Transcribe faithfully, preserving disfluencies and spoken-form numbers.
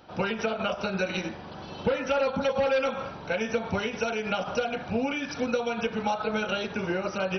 పోయినసారి నష్టం జరిగింది. పోయినసారి అప్పుల పాలైనాం. కనీసం పోయినసారి నష్టాన్ని పూరించుకుందామని చెప్పి మాత్రమే రైతు వ్యవసాయం